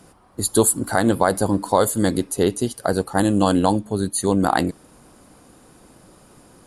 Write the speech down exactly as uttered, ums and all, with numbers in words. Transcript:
Es durften keine weiteren Käufe mehr getätigt, also keine neuen Long-Positionen mehr eingegangen werden.